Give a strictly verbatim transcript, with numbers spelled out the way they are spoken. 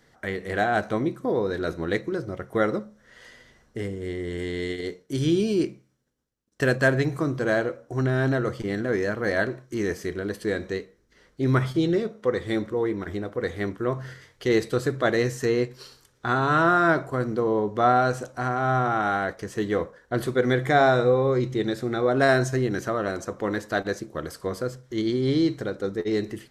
¿Era atómico o de las moléculas? No recuerdo. Eh, y tratar de encontrar una analogía en la vida real y decirle al estudiante, imagine, por ejemplo, o imagina, por ejemplo, que esto se parece a cuando vas a, qué sé yo, al supermercado y tienes una balanza y en esa balanza pones tales y cuales cosas y tratas de identificar